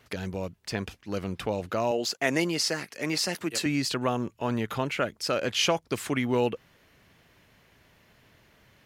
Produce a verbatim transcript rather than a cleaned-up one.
game by ten, eleven, twelve goals, and then you're sacked. And you're sacked with yep. two years to run on your contract. So it shocked the footy world